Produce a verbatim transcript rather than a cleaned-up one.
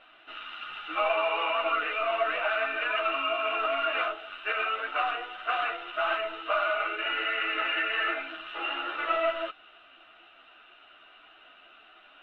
Glory, glory, hallelujah, to thine, thine, thine, Berlin.